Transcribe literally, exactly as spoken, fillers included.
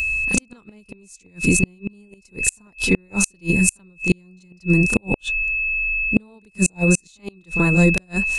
I did not make a mystery of his name merely to excite curiosity, as some of the young gentlemen thought, nor because I was ashamed of my low birth.